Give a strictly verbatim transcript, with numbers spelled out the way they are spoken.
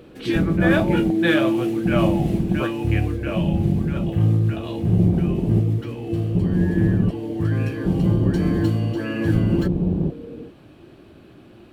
You never, never know, freaking know, no, no, no, no.